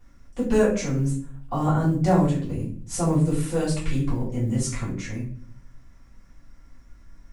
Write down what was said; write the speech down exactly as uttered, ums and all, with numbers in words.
The Bertrams are undoubtedly some of the first people in this country.